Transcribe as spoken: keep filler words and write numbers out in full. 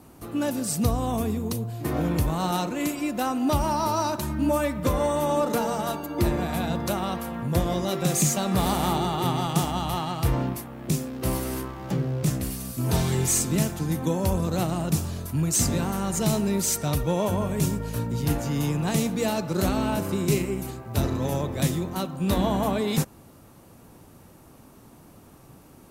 Новизною бульвары и дома, мой город — это молодость сама. Мой светлый город, мы связаны с тобой единой биографией, дорогою одной.